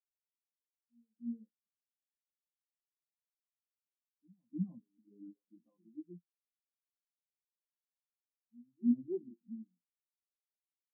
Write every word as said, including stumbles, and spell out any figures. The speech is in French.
Mmh. Mais non, mais le départ de bébé. En gros,